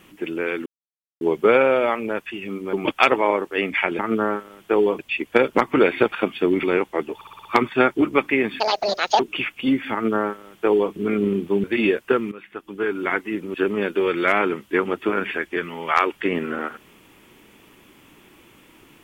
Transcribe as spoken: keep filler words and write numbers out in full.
الوباء، عندنا فيهم أربعة وأربعين حالة، عندنا دواء شفاء مع كل أسف خمسة ولا يقعدوا خمسة، والبقية كيف كيف عندنا دواء من ضمنية. تم استقبال العديد من جميع دول العالم، اليوم تونس كانوا عالقين